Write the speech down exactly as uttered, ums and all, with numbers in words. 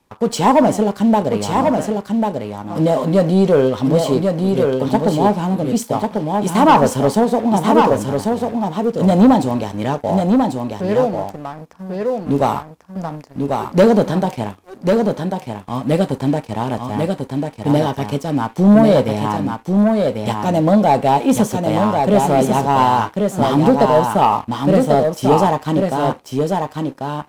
지하고만 연락한다 그래요. 지하고만 연락한다 그래요. 언제 니를 한 번씩 언제 니를 꼼짝도 못하게 하는 건 있어. 이 사람하고 서로 서로 조금만 합의도 서로 서로 조금만 합의도 언제 니만 좋은 게 아니라고. 언제 니만 좋은 게 아니라고. 외로움 많다. 외로움 누가 남자 누가 내가 더 단답해라. 내가 더 단답해라. 어 내가 더 단답해라 알았지? 어, 내가 더 단답해라. 내가 아까 했잖아. 부모에 대한 부모에 대한 약간의 뭔가가 있었을 거야. 그래서 야가 그래서 마음 둘 데가 없어. 마음 둘 데가 없어. 지 여자라 하니까 지 여자라 하니까